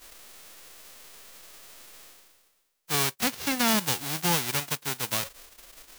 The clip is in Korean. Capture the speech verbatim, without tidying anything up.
그 택시나 뭐 우버 이런 것들도 막